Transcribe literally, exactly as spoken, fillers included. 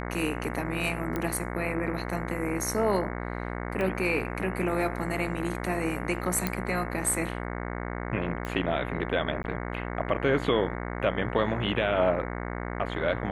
que, que también en Honduras se puede ver bastante de eso, creo que, creo que lo voy a poner en mi lista de, de cosas que tengo que hacer. Mm, Sí, no, definitivamente. Aparte de eso, también podemos ir a, a ciudades como